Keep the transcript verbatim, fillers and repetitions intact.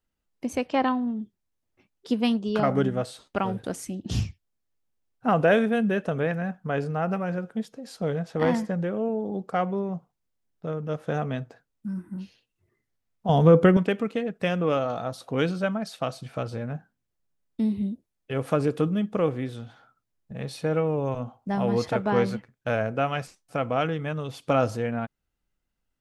Pensei que era um que vendia Cabo de um vassoura. pronto assim. Não, deve vender também, né? Mas nada mais é do que um extensor, né? Você vai É. estender o, o cabo da, da ferramenta. Uhum. Bom, eu perguntei porque tendo a- as coisas é mais fácil de fazer, né? Uhum. Eu fazia tudo no improviso. Esse era o- Dá a mais outra coisa. trabalho. É, dá mais trabalho e menos prazer, né?